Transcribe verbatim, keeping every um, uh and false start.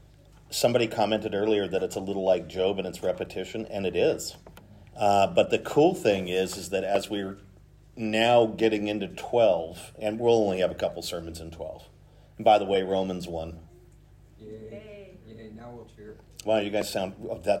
Somebody commented earlier that it's a little like Job and its repetition, and it is. Uh, but the cool thing is, is that as we're now getting into twelve, and we'll only have a couple sermons in twelve. And by the way, Romans one. Yay. Yay. Now we'll cheer. Wow, you guys sound... Oh, that